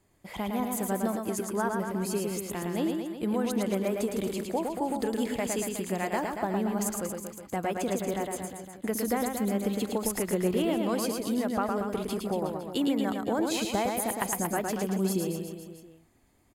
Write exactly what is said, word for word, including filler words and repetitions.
хранятся в одном из главных музеев страны, и можно ли найти Третьяковку в других российских городах помимо Москвы? Давайте разбираться. Государственная Третьяковская галерея носит имя Павла Третьякова. Именно он считается основателем музея.